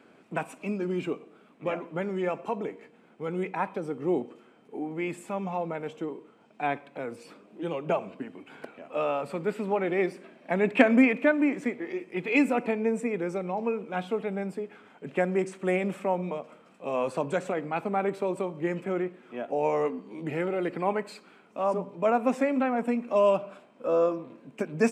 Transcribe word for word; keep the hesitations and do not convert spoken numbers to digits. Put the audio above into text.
That's individual. But yeah. when we are public, when we act as a group, we somehow manage to act as, you know, dumb people. Yeah. Uh, so this is what it is. And it can be, it can be, see, it, it is a tendency, it is a normal, natural tendency. It can be explained from uh, uh, subjects like mathematics also, game theory, yeah. or behavioral economics. Um, so, but at the same time, I think uh, uh, th this